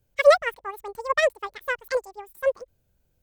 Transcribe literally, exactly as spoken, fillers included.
Having no basketball is winter, you were bound to devote that surplus energy of yours to something.